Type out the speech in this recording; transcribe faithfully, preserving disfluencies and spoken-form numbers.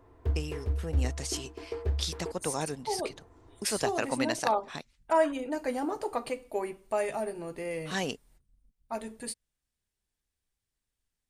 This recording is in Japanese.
っていうふうに私聞いたことがあるんですけど、嘘だったらごめんなさい。はい。あ、いえ、なんか山とか結構いっぱいあるので、はい。アルプス